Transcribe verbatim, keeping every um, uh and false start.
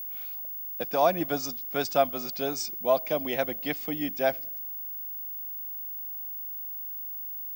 If there are any visit, first-time visitors, welcome. We have a gift for you. Daph-